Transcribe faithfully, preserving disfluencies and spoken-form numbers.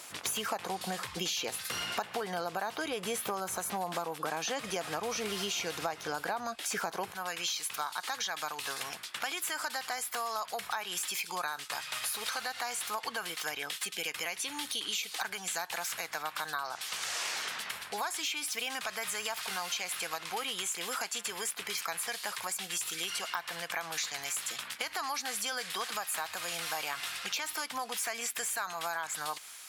психотропных веществ. Подпольная лаборатория действовала с основом баров в гараже, где обнаружили еще два килограмма психотропного вещества, а также оборудование. Полиция ходатайствовала об аресте фигуранта. Суд ходатайство удовлетворил. Теперь оперативники ищут организаторов этого канала. У вас еще есть время подать заявку на участие в отборе, если вы хотите выступить в концертах к восьмидесятилетию атомной промышленности. Это можно сделать до двадцатого января. Участвовать могут солисты самого разного